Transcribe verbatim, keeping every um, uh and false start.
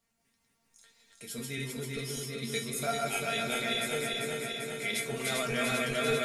que son directos y te cruzas, que es como una barrera.